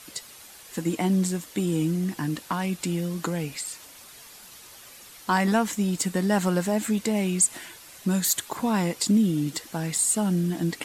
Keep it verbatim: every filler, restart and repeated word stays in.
for the ends of being and ideal grace. I love thee to the level of every day's most quiet need by sun and